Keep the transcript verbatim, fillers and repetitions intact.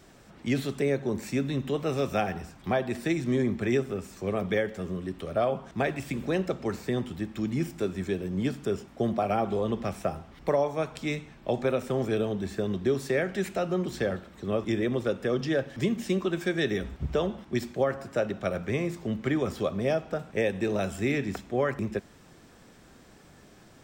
Isso tem acontecido em todas as áreas. Mais de seis mil empresas foram abertas no litoral, mais de cinquenta por cento de turistas e veranistas comparado ao ano passado. Prova que a Operação Verão desse ano deu certo e está dando certo, porque nós iremos até o dia vinte e cinco de fevereiro. Então, o esporte está de parabéns, cumpriu a sua meta, é de lazer, esporte, inter...